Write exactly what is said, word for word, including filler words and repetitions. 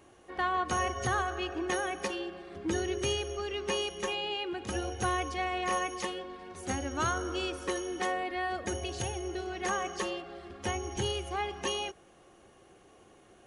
वार्ता विघ्नाची नुरवी पूर्वी प्रेम कृपा जयाची सर्वांगी सुंदर उटी शेंदुराची कंठी झळके